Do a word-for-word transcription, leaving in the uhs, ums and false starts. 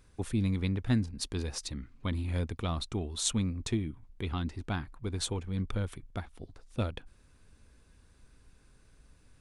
A feeling of independence possessed him when he heard the glass doors swing to behind his back with a sort of imperfect baffled thud.